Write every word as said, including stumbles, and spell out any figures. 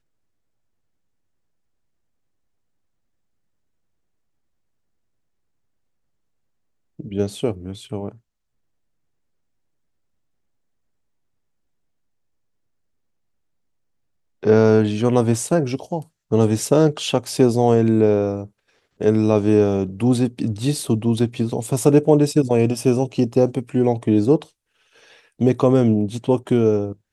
Bien sûr, bien sûr, ouais. Euh, j'en avais cinq, je crois. J'en avais cinq. Chaque saison, elle, euh, elle avait euh, douze épi- dix ou douze épisodes. Enfin, ça dépend des saisons. Il y a des saisons qui étaient un peu plus longues que les autres. Mais quand même, dis-toi que